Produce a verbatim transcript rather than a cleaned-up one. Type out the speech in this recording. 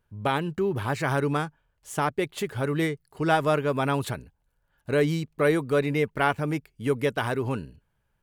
Bantu भाषाहरूमा, सापेक्षिकहरूले खुला वर्ग बनाउँछन् र यी प्रयोग गरिने प्राथमिक योग्यताहरू हुन्।